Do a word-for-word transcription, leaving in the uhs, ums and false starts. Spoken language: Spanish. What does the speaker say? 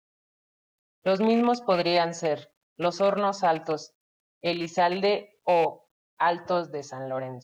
Los mismos podrían ser: Los Hornos Altos, Elizalde o Altos de San Lorenzo.